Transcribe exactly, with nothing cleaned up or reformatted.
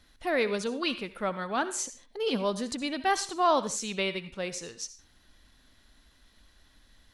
Perry was a week at Cromer once, and he holds it to be the best of all the sea-bathing places.